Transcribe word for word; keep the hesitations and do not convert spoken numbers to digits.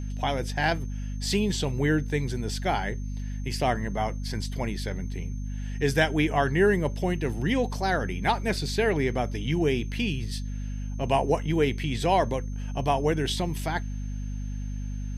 Pilots have seen some weird things in the sky, he's talking about since twenty seventeen, is that we are nearing a point of real clarity, not necessarily about the U A Ps, about what U A Ps are, but about whether some fact